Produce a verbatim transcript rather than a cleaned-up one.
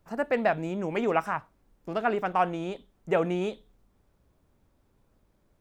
ถ้าจะเป็นแบบนี้หนูไม่อยู่แล้วค่ะหนูต้องการรีฟันตอนนี้เดี๋ยวนี้